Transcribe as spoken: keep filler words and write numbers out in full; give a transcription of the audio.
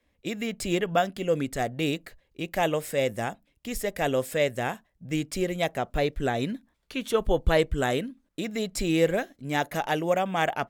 Idhi tir bang' kilomita adek, ikalo fedha. Kisekalo fedha, dhi tir nyaka pipeline. Kichopo pipeline, idhi tir nyaka aluora mar